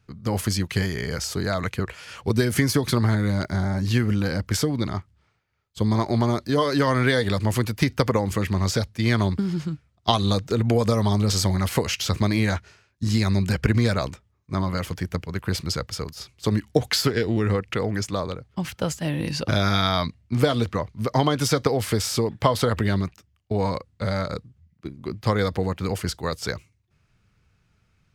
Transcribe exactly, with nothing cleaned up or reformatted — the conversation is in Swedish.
The Office U K är så jävla kul. Och det finns ju också de här äh, julepisoderna. Så man, om man har, jag, jag har en regel att man får inte titta på dem förrän man har sett igenom mm. alla, eller båda de andra säsongerna först. Så att man är genomdeprimerad när man väl får titta på The Christmas Episodes. Som ju också är oerhört ångestladdade. Oftast är det ju så. Äh, väldigt bra. Har man inte sett The Office så pausa det här programmet och äh, ta reda på vart The Office går att se.